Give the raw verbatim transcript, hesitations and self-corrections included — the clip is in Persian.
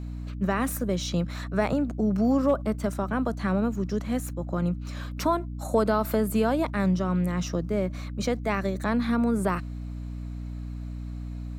وصل بشیم و این عبور رو اتفاقا با تمام وجود حس بکنیم. چون خداحافظی‌های انجام نشده میشه دقیقاً همون زخم